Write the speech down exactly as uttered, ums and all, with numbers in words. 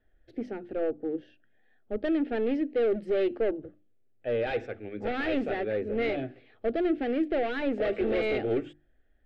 στις ανθρώπους, όταν εμφανίζεται ο Τζέικομπ. Ε, Άισακ νομίζω. Ο Άιζακ, ναι. ναι. Όταν εμφανίζεται ο Άιζακ με...